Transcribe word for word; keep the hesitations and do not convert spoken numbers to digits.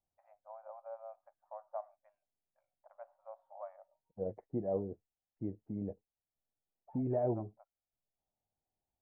يعني هو ده وده ده الفكرة، حاولت أعمل بيه الترباس ده الصغير. ده كتير قوي، كتير، تقيلة، تقيلة قوي. بالظبط.